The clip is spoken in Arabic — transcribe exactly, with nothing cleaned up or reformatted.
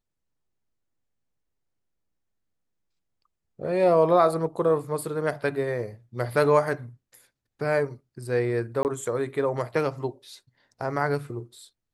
هي والله العظيم الكرة في مصر دي محتاجة ايه؟ محتاجة واحد فاهم زي الدوري السعودي كده، ومحتاجة فلوس. أهم حاجة الفلوس.